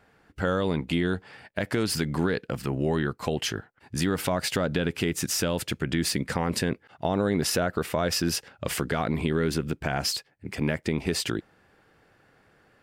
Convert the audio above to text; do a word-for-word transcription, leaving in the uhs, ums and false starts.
Apparel and gear echoes the grit of the warrior culture. Zero Foxtrot dedicates itself to producing content, honoring the sacrifices of forgotten heroes of the past, and connecting history.